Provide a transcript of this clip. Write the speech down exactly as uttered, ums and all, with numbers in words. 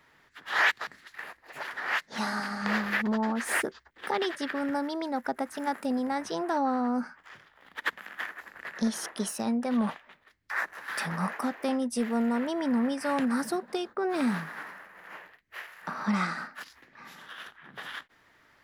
いやー、もうすっかり自分の耳の形が手に馴染んだわ。意識せんでも、手が勝手に自分の耳の溝をなぞっていくねん。ほら。